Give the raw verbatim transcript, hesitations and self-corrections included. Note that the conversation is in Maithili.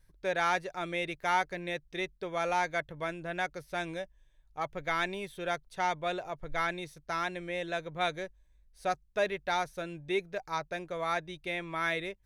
संयुक्त राज्य अमेरिकाक नेतृत्ववला गठबन्धनक सङ्ग अफगानी सुरक्षा बल अफगानिस्तानमे लगभग सत्तरिटा संदिग्ध आतङ्कवादीकेँ मारि